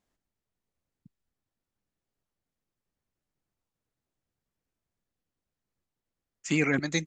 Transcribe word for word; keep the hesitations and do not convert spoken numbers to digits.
Sí, realmente